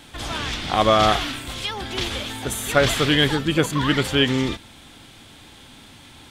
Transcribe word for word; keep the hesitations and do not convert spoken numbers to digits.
Aber das heißt natürlich nicht, dass wir gewinnen, deswegen